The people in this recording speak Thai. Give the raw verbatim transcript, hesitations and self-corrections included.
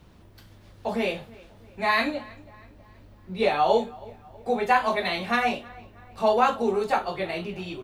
โอเคงั้นเดี๋ยวกูไปจ้างออร์แกไนซ์ให้เพราะว่ากูรู้จักออร์แกไนซ์ดีๆอยู่